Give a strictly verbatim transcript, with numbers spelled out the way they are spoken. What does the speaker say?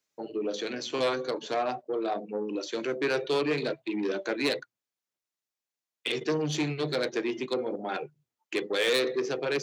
ondulaciones suaves causadas por la modulación respiratoria y la actividad cardíaca. Este es un signo característico normal, que puede desaparecer